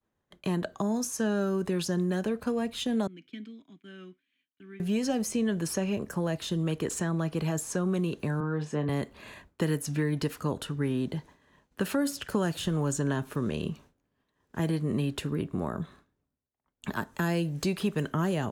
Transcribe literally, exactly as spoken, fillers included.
And also, there's another collection on the Kindle, although the reviews I've seen of the second collection make it sound like it has so many errors in it that it's very difficult to read. The first collection was enough for me. I didn't need to read more. I, I do keep an eye out